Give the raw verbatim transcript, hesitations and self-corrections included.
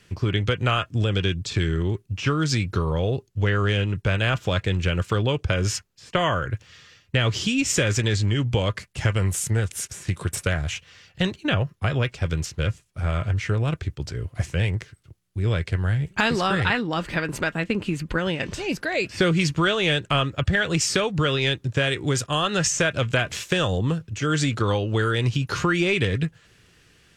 including but not limited to Jersey Girl, wherein Ben Affleck and Jennifer Lopez starred. Now, he says in his new book, Kevin Smith's Secret Stash, and, you know, I like Kevin Smith. Uh, I'm sure a lot of people do, I think. We like him, right? I he's love great. I love Kevin Smith. I think he's brilliant. Yeah, he's great. So he's brilliant, um, apparently so brilliant that it was on the set of that film, Jersey Girl, wherein he created